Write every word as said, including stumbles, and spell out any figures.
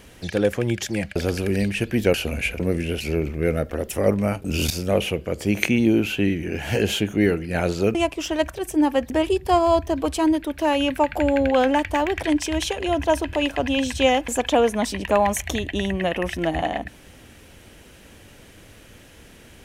telefonicznie. Zadzwonił mi się Peter sąsiad. Mówi, że zrobiona platforma, znoszą patyki już i szykują gniazdo. Jak już elektrycy nawet byli, to te bociany tutaj wokół latały, kręciły się i od razu po ich odjeździe zaczęły znosić gałązki i inne różne